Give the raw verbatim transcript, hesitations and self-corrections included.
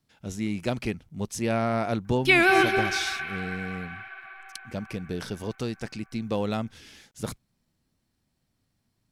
אז היא גם כן מוציאה אלבום חדש, גם כן בחברות תקליטים בעולם,